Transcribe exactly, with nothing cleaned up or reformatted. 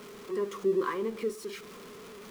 trugen eine Kiste